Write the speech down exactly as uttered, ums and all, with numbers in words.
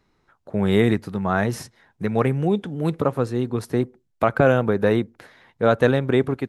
com ele e tudo mais. Demorei muito, muito pra fazer e gostei pra caramba. E daí eu até lembrei porque